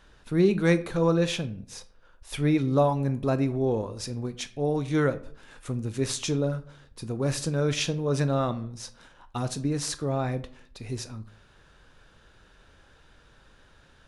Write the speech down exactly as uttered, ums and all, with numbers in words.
Three great coalitions, three long and bloody wars in which all Europe, from the Vistula to the Western Ocean, was in arms, are to be ascribed to his uncle.